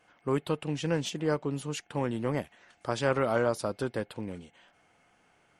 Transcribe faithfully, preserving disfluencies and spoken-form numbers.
로이터 통신은 시리아군 소식통을 인용해 바샤르 알 아사드 대통령이